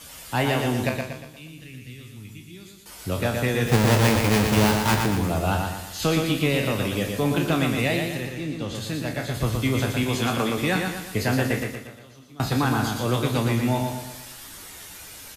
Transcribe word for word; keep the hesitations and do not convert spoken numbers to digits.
Hay algún caso lo que hace defender la incidencia acumulada. Soy Quique Rodríguez. Concretamente, hay trescientos sesenta casos positivos activos en la provincia que se han detectado en las últimas semanas, o lo que es lo mismo,